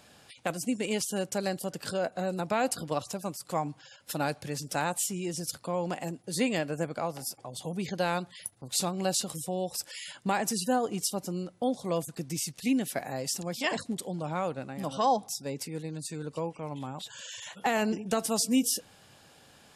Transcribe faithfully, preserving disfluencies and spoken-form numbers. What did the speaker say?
Ja, dat is niet mijn eerste talent wat ik ge, uh, naar buiten gebracht heb. Want het kwam vanuit presentatie is het gekomen. En zingen, dat heb ik altijd als hobby gedaan. Ik heb ook zanglessen gevolgd. Maar het is wel iets wat een ongelooflijke discipline vereist. En wat je ja. echt moet onderhouden. Nou ja, Nogal. Dat weten jullie natuurlijk ook allemaal. En dat was niet